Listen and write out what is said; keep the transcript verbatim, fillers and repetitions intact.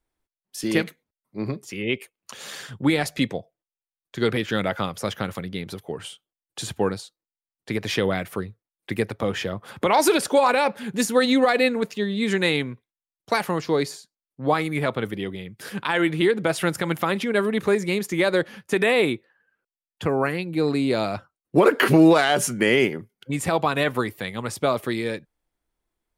Seek. Mm-hmm. Seek. We ask people to go to patreon.com slash kind of funny games, of course, to support us, to get the show ad free, to get the post show, but also to squad up. This is where you write in with your username, platform of choice, why you need help in a video game. I read here, the best friends come and find you, and everybody plays games together. Today, Tarangulia. What a cool ass name. Needs help on everything. I'm going to spell it for you.